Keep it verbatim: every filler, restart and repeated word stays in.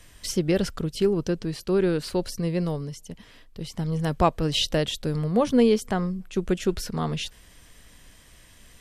в себе раскрутил вот эту историю собственной виновности. То есть там, не знаю, папа считает, что ему можно есть там чупа-чупсы, мама считает.